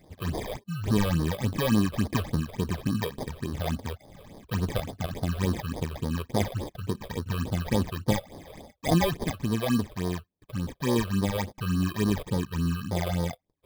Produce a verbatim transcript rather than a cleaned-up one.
journey, a journey which is different for different books, for example, as a fact about translation sort of thing, the process of books that have been translated. But and those chapters are wonderful kind of stories, and they often illustrate them by